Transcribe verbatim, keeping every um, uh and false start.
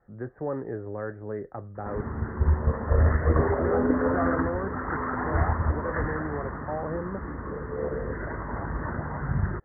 This one is largely about Star-Lord, whatever name you want to call him.